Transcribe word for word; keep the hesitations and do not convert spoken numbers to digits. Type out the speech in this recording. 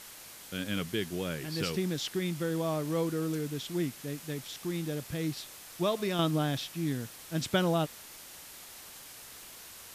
in a big way. And this so. team has screened very well. I wrote earlier this week. They, they've screened at a pace well beyond last year and spent a lot